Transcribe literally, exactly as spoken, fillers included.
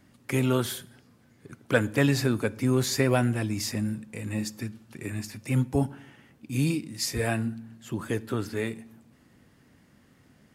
que los planteles educativos se vandalicen en este, en este tiempo y sean sujetos de